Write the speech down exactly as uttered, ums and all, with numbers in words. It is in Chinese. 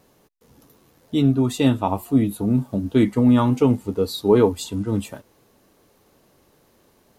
印度宪法赋予总统对中央政府的所有行政权。